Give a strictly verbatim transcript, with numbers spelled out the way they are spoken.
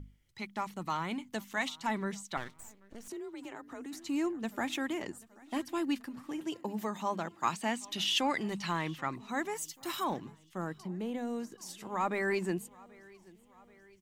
Picked off the vine, the fresh timer starts. The sooner we get our produce to you, the fresher it is. That's why we've completely overhauled our process to shorten the time from harvest to home for our tomatoes, strawberries, and